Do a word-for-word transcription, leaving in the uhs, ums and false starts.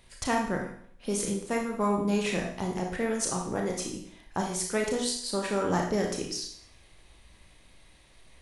Temper, his inflammable nature and appearance of vanity are his greatest social liabilities.